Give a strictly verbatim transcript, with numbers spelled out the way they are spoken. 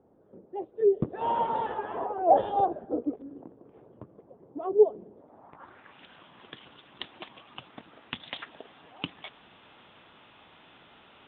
Let's do it. Oh! Round one.